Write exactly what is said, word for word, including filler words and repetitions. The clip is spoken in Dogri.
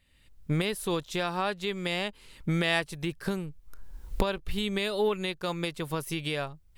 में सोचेआ हा जे में मैच दिक्खङ पर फ्ही में होरनें कम्में च फसी गेआ।